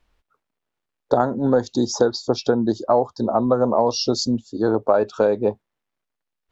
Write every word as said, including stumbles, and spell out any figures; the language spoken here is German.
Danken möchte ich selbstverständlich auch den anderen Ausschüssen für ihre Beiträge.